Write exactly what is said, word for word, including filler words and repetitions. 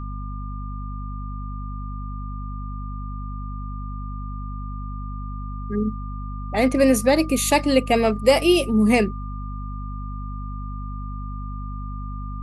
مم. يعني انت بالنسبة لك الشكل كمبدئي مهم.